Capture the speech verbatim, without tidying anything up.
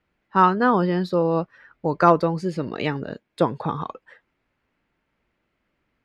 好，那我先说我高中是什么样的状况好了。